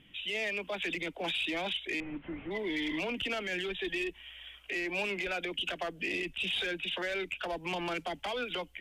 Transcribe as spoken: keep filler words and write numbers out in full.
Tiens, nous pensons de conscience et toujours et monde qui n'a melio c'est des et monde qui là qui capable petit seul petit frère qui capable maman papa donc